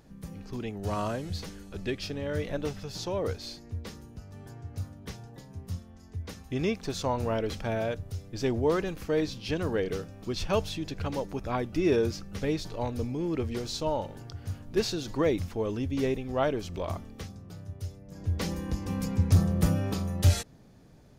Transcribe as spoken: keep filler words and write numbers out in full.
including rhymes, a dictionary, and a thesaurus. Unique to Songwriter's Pad is a word and phrase generator which helps you to come up with ideas based on the mood of your song. This is great for alleviating writer's block.